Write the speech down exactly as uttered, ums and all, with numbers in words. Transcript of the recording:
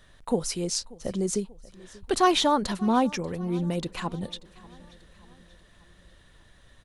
"Of course he is," said Lizzie. "But I shan't have my drawing-room made a cabinet."